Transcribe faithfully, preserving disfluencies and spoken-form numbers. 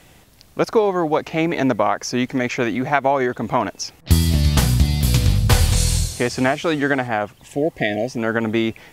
Let's go over what came in the box so you can make sure that you have all your components. Okay, so naturally you're going to have four panels, and they're going to be